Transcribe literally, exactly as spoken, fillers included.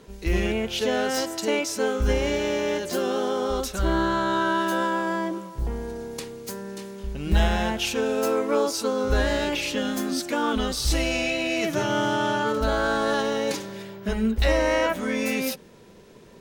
It just takes a little time. Natural selection's gonna see the light, and every